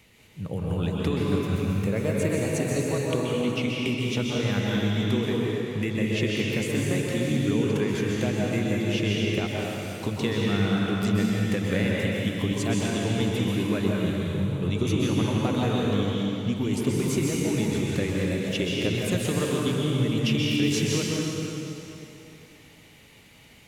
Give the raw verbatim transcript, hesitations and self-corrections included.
No, non lettori, naturalmente. Ragazzi e ragazze tra i quattordici e i diciannove anni, l'editore della ricerca di Castelvecchi, il libro, oltre ai risultati della ricerca, contiene una dozzina di interventi, piccoli saggi di commenti con i quali, lo dico subito, ma non parlerò di, di questo, bensì di alcuni risultati della ricerca, nel senso proprio di numeri, cifre, situazioni